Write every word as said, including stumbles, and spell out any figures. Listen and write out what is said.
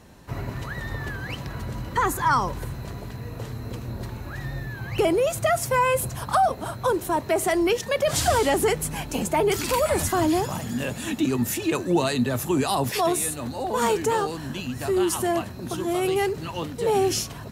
Pass auf! Genießt das Fest! Oh, und fahrt besser nicht mit dem Schleudersitz. Der ist eine Todesfalle. Schweine, die um vier Uhr in der Früh aufstehen, um ohne weiter Lohn Füße bringen und mich